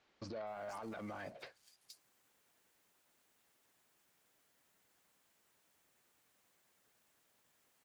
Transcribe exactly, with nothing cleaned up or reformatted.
ده يعلق معاك.